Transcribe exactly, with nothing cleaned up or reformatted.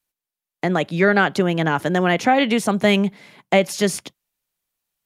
and like, you're not doing enough. And then when I try to do something, it's just